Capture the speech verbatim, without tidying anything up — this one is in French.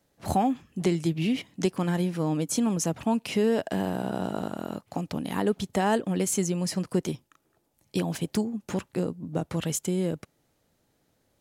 apprend dès le début, dès qu'on arrive en médecine, on nous apprend que euh, quand on est à l'hôpital, on laisse ses émotions de côté. Et on fait tout pour, que, bah, pour rester